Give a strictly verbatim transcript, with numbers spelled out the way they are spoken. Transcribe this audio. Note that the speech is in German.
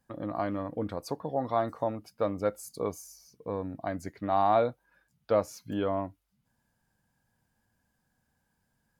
in eine Unterzuckerung reinkommt, dann setzt es ähm, ein Signal, dass wir